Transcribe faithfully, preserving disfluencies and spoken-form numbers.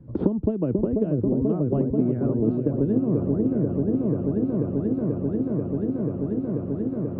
Some play-by-play guys will not like the animals stepping in on it.